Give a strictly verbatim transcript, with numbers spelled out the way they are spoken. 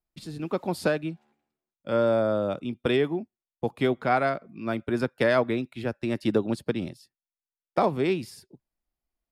e nunca consegue uh, emprego porque o cara na empresa quer alguém que já tenha tido alguma experiência. Talvez